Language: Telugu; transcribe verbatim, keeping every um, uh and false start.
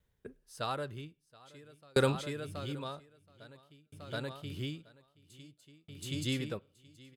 సారథి, క్షీరసాగరం, భీమ, తనఖీ, జీవితం.